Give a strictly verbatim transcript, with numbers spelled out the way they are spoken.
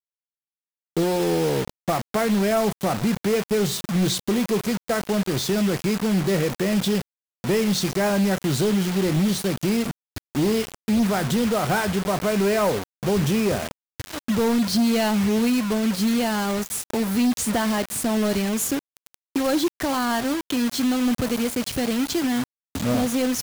O Papai Noel, Fabi Peters, me explica o que está acontecendo aqui, como de repente vem esse cara me acusando de gremista aqui e invadindo a rádio. Papai Noel, bom dia. Bom dia, Rui, bom dia aos ouvintes da Rádio São Lourenço. E hoje, claro, que a gente não, não poderia ser diferente, né? Não. Nós íamos